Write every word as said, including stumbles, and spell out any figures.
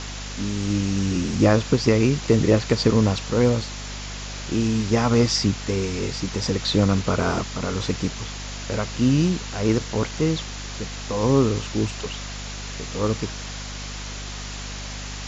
y ya después de ahí tendrías que hacer unas pruebas y ya ves si te, si te seleccionan para, para los equipos. Pero aquí hay deportes de todos los gustos, de todo lo que